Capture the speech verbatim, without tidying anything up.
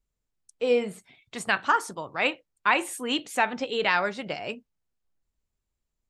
is just not possible, right? I sleep seven to eight hours a day.